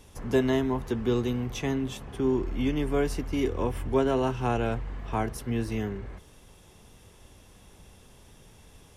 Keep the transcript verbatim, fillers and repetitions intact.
The name of the building changed to University of Guadalajara Arts Museum.